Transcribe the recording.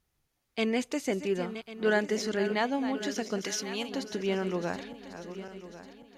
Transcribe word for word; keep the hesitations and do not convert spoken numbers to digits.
En este sentido, durante su reinado muchos acontecimientos tuvieron lugar.